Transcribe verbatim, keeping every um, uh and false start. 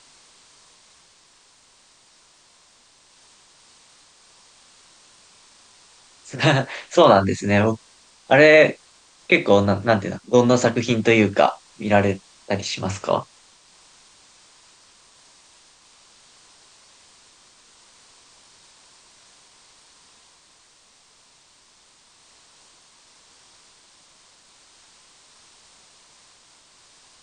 そうなんですね。僕あれ、結構な、なんていうの、どんな作品というか、見られたりしますか？